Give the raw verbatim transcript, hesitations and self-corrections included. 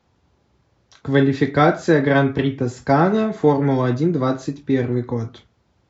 Квалификация Гран-при Тоскана, Формула один, двадцать первый год.